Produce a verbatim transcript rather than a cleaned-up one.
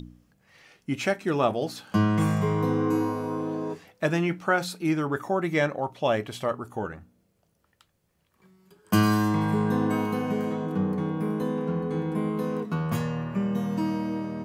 You check your levels, and then you press either record again or play to start recording.